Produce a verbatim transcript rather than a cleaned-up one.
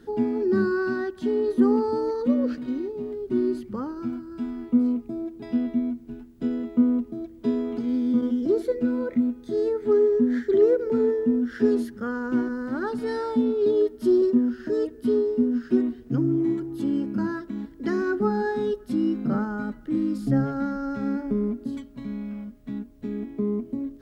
ночи Золушки не спать, и из норки вышли мыши, сказали тише-тише, ну-тика, давайте-ка плясать.